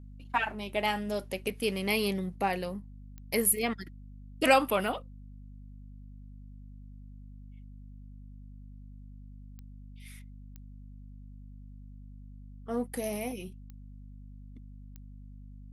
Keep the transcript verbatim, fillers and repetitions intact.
carne grandote que tienen ahí en un palo. Eso se llama trompo, ¿no? Ok.